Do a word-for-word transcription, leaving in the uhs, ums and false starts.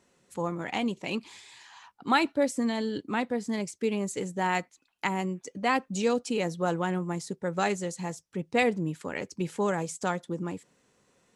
form or anything. My personal, my personal experience is that, and that G O T as well, one of my supervisors has prepared me for it before I start with my